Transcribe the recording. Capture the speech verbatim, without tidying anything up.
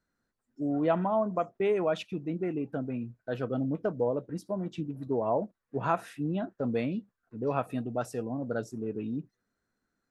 O Yamal, o Mbappé, eu acho que o Dembélé também tá jogando muita bola, principalmente individual. O Rafinha também, entendeu? O Rafinha do Barcelona, brasileiro aí.